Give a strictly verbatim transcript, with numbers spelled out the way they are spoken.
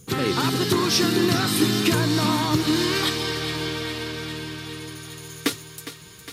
Après tout, je ne suis qu'un homme.